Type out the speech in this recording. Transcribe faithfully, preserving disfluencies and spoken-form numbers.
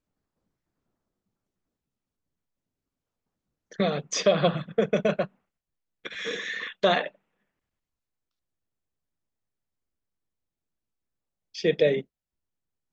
अच्छा। তাই, সেটাই।